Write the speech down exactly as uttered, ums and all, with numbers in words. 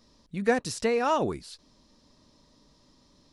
You got to stay always.